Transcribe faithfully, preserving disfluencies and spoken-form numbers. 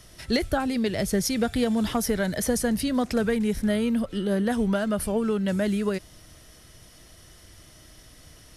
للتعليم الأساسي بقي منحصرا أساسا في مطلبين اثنين لهما مفعول مالي